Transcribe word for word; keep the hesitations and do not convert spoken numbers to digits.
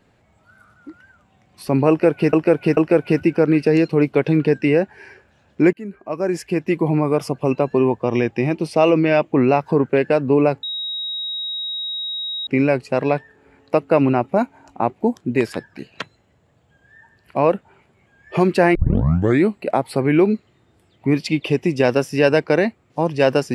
संभल कर खेल कर खेल कर खेती करनी चाहिए। थोड़ी कठिन खेती है, लेकिन अगर इस खेती को हम अगर सफलतापूर्वक कर लेते हैं तो सालों में आपको लाखों रुपए का, दो लाख, तीन लाख, चार लाख तक का मुनाफा आपको दे सकती है। और हम चाहेंगे भाइयों कि आप सभी लोग मिर्च की खेती ज़्यादा से ज़्यादा करें और ज़्यादा से